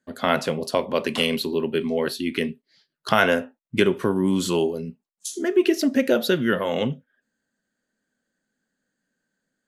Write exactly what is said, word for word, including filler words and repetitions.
content. We'll talk about the games a little bit more so you can kind of get a perusal and maybe get some pickups of your own.